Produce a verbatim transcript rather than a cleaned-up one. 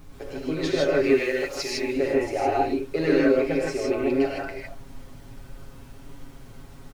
articoli sulla teoria delle equazioni differenziali e le loro applicazioni meccaniche.